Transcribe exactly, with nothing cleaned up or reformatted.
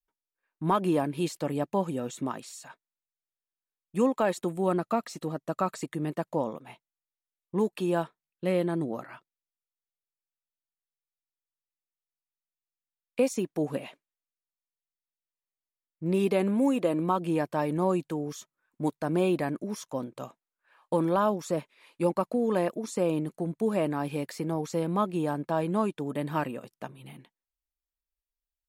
Magian historia Pohjoismaissa. Julkaistu vuonna kaksituhattakaksikymmentäkolme. Lukija Leena Nuora. Esipuhe. Niiden muiden magia tai noituus, mutta meidän uskonto, on lause, jonka kuulee usein, kun puheenaiheeksi nousee magian tai noituuden harjoittaminen.